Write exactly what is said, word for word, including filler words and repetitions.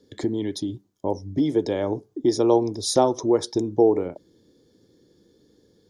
The community of Beaverdale is along the southwestern border.